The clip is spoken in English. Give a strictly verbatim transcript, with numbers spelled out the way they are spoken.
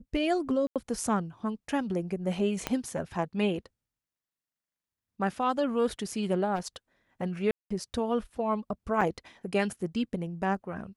The pale globe of the sun hung trembling in the haze himself had made. My father rose to see the last, and reared his tall form upright against the deepening background.